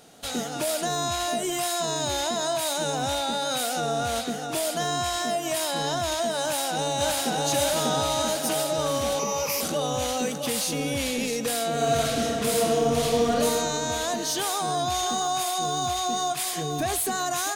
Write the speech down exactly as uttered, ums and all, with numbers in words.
মোনাইয়া মোনাইয়া چرا تو خاک کشیدم بلند شد پسرم